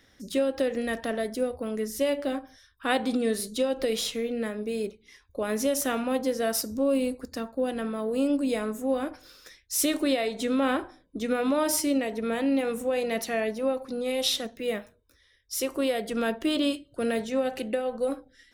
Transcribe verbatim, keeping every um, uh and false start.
Joto linatarajiwa kuongezeka hadi nyuzi joto ishirini na mbili. Kuanzia saa moja za asubuhi kutakuwa na mawingu ya mvua. Siku ya Ijumaa, Jumamosi na Jumanne mvua inatarajiwa kunyesha pia. Siku ya Jumapili kuna jua kidogo